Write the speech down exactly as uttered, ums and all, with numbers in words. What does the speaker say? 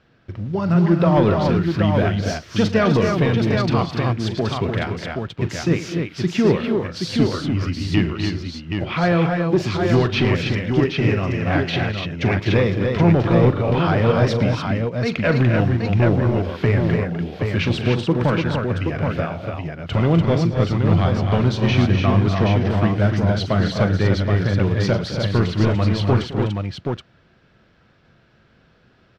With one hundred dollars in free bets. Just download FanDuel's top ten sportsbook app. It's safe, secure, and super easy to use. Ohio, this is your chance to get in on the action. Join today with promo code OhioSBC. Make every moment more. FanDuel, official sportsbook partner of the N F L. twenty-one plus and present in Ohio. Bonus issued and non-withdrawable free bets and expires seven days by FanDuel accepts its first real money sportsbook.